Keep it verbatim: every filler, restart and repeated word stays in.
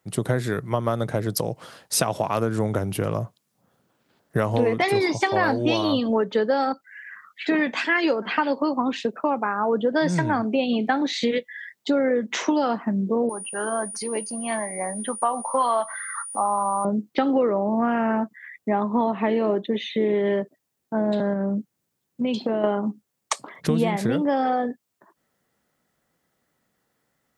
就开始慢慢的开始走下滑的这种感觉了。然后对，但是香港电影我觉得就是它有它的辉煌时刻吧。我觉得香港电影当时就是出了很多我觉得极为惊艳的人，就包括呃张国荣啊，然后还有就是嗯、呃、那个演那个